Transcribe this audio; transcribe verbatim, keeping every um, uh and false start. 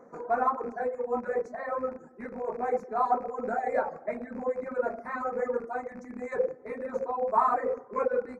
But I'm going to tell you one day, children, you're going to face God one day, and you're going to give an account of everything that you did in this whole body, whether it be